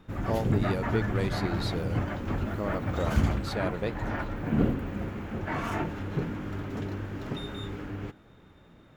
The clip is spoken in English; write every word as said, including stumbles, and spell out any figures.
all the uh, big races uh, coming up uh, on Saturday.